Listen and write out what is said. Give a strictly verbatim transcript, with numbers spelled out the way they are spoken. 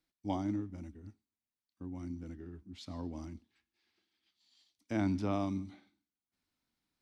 wine or vinegar, or wine vinegar, or sour wine. And um,